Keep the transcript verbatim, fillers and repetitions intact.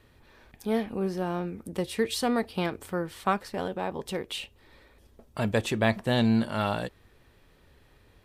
Yeah, it was um, the church summer camp for Fox Valley Bible Church. I bet you back then, uh,